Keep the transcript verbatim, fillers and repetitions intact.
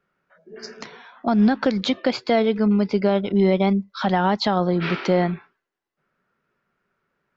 Онно кырдьык көстөөрү гыммытыгар үөрэн, хараҕа чаҕылыйбытыан: